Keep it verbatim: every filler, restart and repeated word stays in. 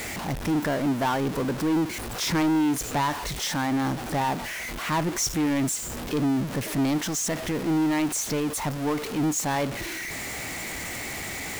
I think, are invaluable, to bring Chinese back to China that have experience in the financial sector in the United States, have worked inside